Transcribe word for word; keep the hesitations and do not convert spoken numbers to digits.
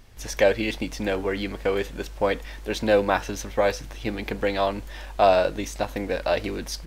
As a scout, you just need to know where Yumiko is at this point. There's no massive surprises the human can bring on, uh, at least nothing that uh, he would